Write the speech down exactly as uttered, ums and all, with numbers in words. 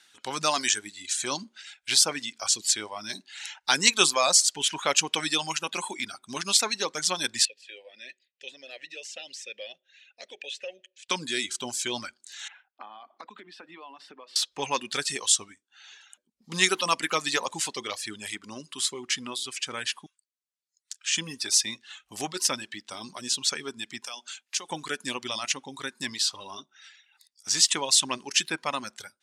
Povedala mi, že vidí film, že sa vidí asociovane a niekto z vás, z poslucháčov, to videl možno trochu inak. Možno sa videl tzv. Disociovane, to znamená videl sám seba ako postavu v tom deji, v tom filme. A ako keby sa díval na seba z pohľadu tretej osoby. Niekto to napríklad videl ako fotografiu nehybnú, tú svoju činnosť zo včerajšku. Všimnite si, vôbec sa nepýtam, ani som sa Ivet nepýtal, čo konkrétne robila, na čo konkrétne myslela. Zisťoval som len určité parametre.